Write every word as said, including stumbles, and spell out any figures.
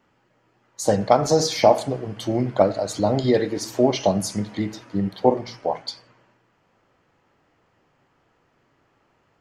Sein ganzes Schaffen und Tun galt als langjähriges Vorstandsmitglied dem Turnsport.